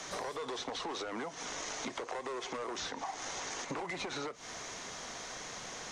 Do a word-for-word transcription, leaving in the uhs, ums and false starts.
Prodado smo svu zemlju i to prodado smo je Rusima. Drugi će se za